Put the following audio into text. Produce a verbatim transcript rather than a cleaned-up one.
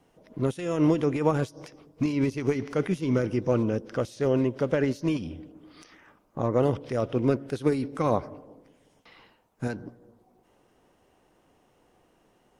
No see on muidugi vahest niiviisi võib ka küsimärgi panna, et kas see on ikka päris nii. Aga noh, teatud mõttes võib ka.